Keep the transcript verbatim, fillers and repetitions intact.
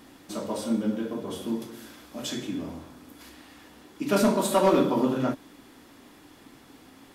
Zapasem będę po prostu oczekiwał. I to są podstawowe powody, dla